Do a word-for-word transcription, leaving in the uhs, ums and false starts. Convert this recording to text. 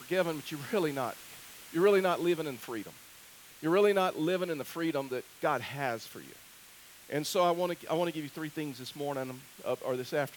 forgiven, but you're really not. You're really not living in freedom. You're really not living in the freedom that God has for you. And so I want to I want to give you three things this morning uh, or this afternoon.